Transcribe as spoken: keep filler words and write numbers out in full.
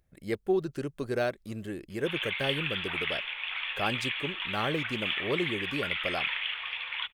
எப்போது திருப்புகிறார் இன்று இரவு கட்டாயம் வந்து விடுவார் காஞ்சிக்கும் நாளை தினம் ஓலை எழுதி அனுப்பலாம்.